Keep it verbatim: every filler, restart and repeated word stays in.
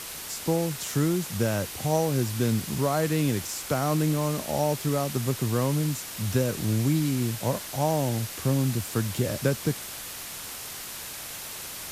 gospel truth that Paul has been writing and expounding on all throughout the book of Romans, that we are all prone to forget that the